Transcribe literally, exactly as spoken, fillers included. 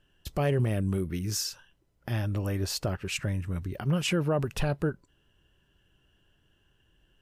Spider-Man movies and the latest Doctor Strange movie. I'm not sure if Robert Tappert